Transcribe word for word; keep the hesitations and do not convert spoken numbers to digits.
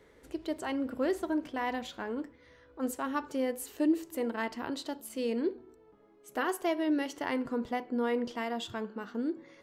Es gibt jetzt einen größeren Kleiderschrank und zwar habt ihr jetzt fünfzehn Reiter anstatt zehn. Star Stable möchte einen komplett neuen Kleiderschrank machen.